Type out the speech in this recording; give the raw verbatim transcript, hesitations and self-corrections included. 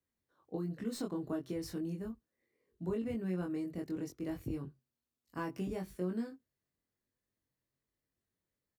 o incluso con cualquier sonido, vuelve nuevamente a tu respiración, a aquella zona